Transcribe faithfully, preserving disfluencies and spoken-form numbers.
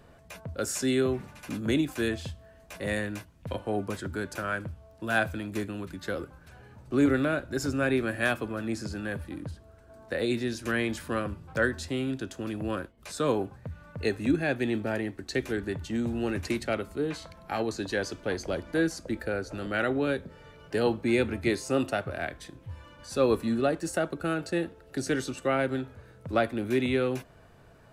a seal, many fish, and a whole bunch of good time laughing and giggling with each other. Believe it or not, this is not even half of my nieces and nephews. The ages range from thirteen to twenty-one. So if you have anybody in particular that you want to teach how to fish, I would suggest a place like this, because no matter what, they'll be able to get some type of action. So if you like this type of content, consider subscribing, liking the video,